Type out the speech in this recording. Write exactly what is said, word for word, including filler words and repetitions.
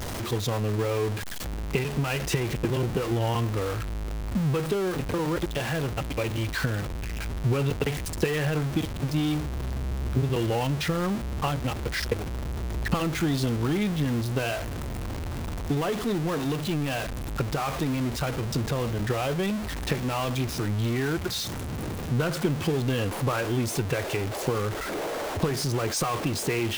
vehicles on the road, it might take a little bit longer, but they're, they're already ahead of B Y D currently. Whether they can stay ahead of B Y D in the long term, I'm not sure. Countries and regions that likely weren't looking at adopting any type of intelligent driving technology for years, that's been pulled in by at least a decade for places like Southeast Asia